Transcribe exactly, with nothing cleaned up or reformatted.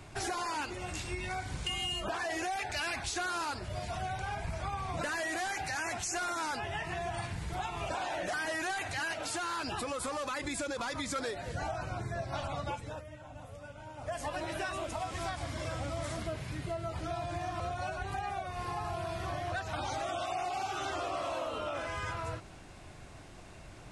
Direct action! Direct action! Direct action! চলো চলো ভাই পিছনে ভাই পিছনে